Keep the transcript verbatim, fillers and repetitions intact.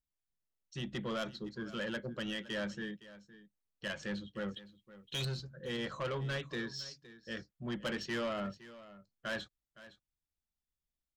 Sí, tipo Dark Souls, es la, es la compañía que hace, que hace esos juegos. Entonces, eh, Hollow Knight es, es muy parecido a, a eso.